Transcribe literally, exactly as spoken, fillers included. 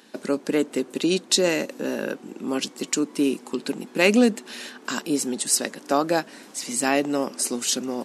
Prete priče, možete čuti kulturni pregled, a između svega toga svi zajedno slušamo